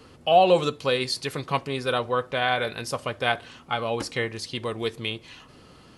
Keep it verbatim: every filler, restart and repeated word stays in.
all over the place, different companies that I've worked at and, and stuff like that. I've always carried this keyboard with me.